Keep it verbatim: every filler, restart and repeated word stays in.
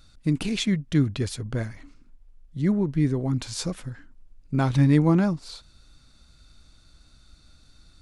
In case you do disobey, you will be the one to suffer, not anyone else.